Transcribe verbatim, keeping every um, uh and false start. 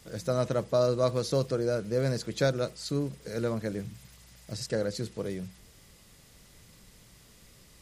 están atrapados bajo su autoridad, deben escuchar la, su, el Evangelio. Así es que agradecidos por ello.